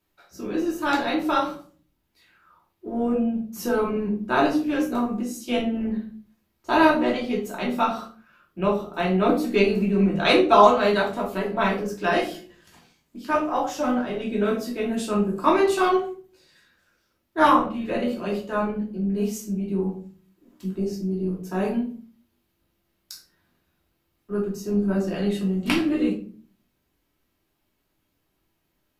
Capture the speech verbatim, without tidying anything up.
So ist es halt einfach. Und ähm, da das Video jetzt noch ein bisschen Zeit hat, werde ich jetzt einfach noch ein Neuzugänge-Video mit einbauen, weil ich dachte, vielleicht mache ich das gleich. Ich habe auch schon einige Neuzugänge schon bekommen schon. Ja, und die werde ich euch dann im nächsten Video, im nächsten Video zeigen. Oder beziehungsweise eigentlich schon in diesem Video.